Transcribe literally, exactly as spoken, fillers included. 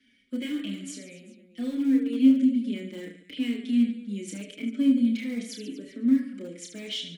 Without answering, Eleanor immediately began the Peer Gynt music and played the entire suite with remarkable expression.